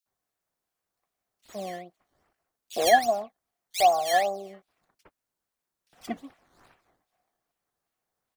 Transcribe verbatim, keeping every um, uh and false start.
Ừ. Ủa hả? Trời ơi.